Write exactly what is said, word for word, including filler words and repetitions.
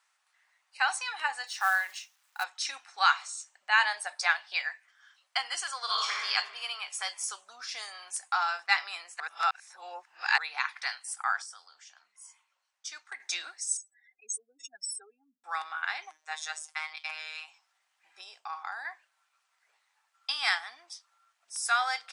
Calcium has a charge of two plus. That ends up down here. And this is a little tricky. At the beginning it said solutions of, that means that the reactants are solutions. To produce a solution of sodium bromide, that's just N A B R, and solid